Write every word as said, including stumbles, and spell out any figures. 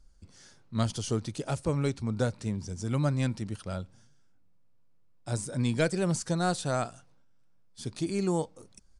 מה שאתה שואל אותי, כי אף פעם לא התמודדתי עם זה, זה לא מעניין אותי בכלל. אז אני הגעתי למסקנה שה... שכאילו